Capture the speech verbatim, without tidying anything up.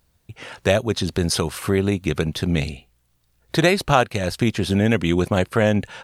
that which has been so freely given to me. Today's podcast features an interview with my friend,